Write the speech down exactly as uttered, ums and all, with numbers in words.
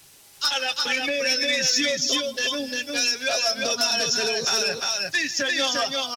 a la primera división donde nunca debió abandonar el celular. Sí, señor.